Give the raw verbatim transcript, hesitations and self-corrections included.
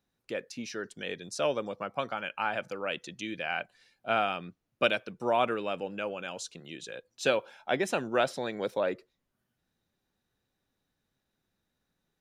get t-shirts made and sell them with my punk on it, I have the right to do that. Um, but at the broader level, no one else can use it. So I guess I'm wrestling with like,